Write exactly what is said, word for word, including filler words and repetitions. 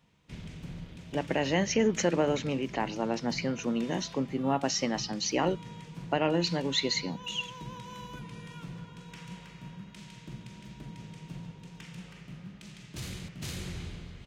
La presència d'observadors militars de les Nacions Unides continuava sent essencial per a les negociacions.